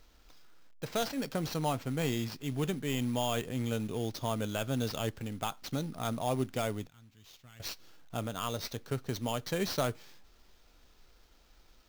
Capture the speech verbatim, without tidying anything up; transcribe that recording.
The first thing that comes to mind for me is he wouldn't be in my England all-time eleven as opening batsman. Um, I would go with Andrew Strauss um, and Alistair Cook as my two. So